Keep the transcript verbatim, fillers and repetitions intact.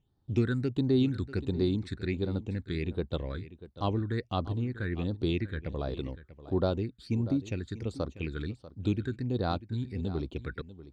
ദുരന്തത്തിന്റെയും ദുഃഖത്തിന്റെയും ചിത്രീകരണത്തിന് പേരുകേട്ട റോയ് അവളുടെ അഭിനയ കഴിവിന് പേരുകേട്ടവളായിരുന്നു. കൂടാതെ ഹിന്ദി ചലച്ചിത്ര സർക്കിളുകളിൽ ദുരിതത്തിന്റെ രാജ്ഞി എന്ന് വിളിക്കപ്പെട്ടു.